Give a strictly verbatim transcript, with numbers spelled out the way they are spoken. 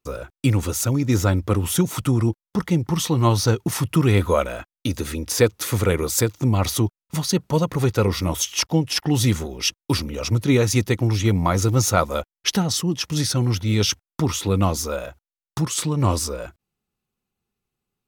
Inovação e design para o seu futuro, porque em Porcelanosa o futuro é agora. E de vinte e sete de fevereiro a sete de março, você pode aproveitar os nossos descontos exclusivos. Os melhores materiais e a tecnologia mais avançada está à sua disposição nos dias Porcelanosa. Porcelanosa.